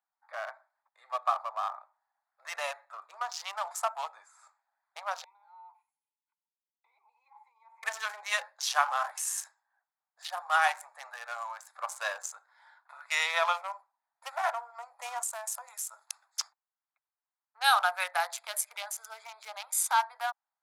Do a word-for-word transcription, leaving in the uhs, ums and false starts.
e botava lá direto. Imagina o sabor disso. Imagina. E, e assim, as crianças de hoje em dia jamais, jamais entenderão esse processo. Porque elas não tiveram, nem têm acesso a isso. Não, na verdade que as crianças hoje em dia nem sabem da